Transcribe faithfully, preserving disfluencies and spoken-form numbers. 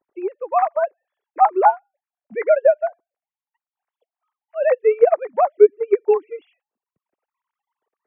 तीस सुबह पर मामला बिगड़ जाता है। अरे दैया एक बार फिर से ये कोशिश